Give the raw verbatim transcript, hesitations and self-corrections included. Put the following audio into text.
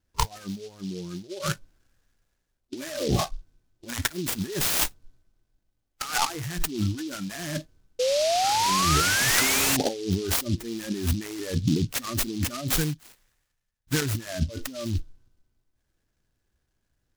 require more and more and more. Well, when it comes to this, I, I have to agree on that. Um, over something that is made at Johnson and Johnson, there's that. But um,